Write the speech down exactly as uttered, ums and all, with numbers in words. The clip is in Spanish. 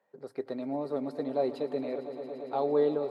los que tenemos o hemos tenido la dicha de tener abuelos